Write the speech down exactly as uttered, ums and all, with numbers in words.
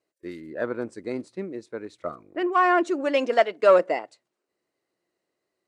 The evidence against him is very strong. Then why aren't you willing to let it go at that?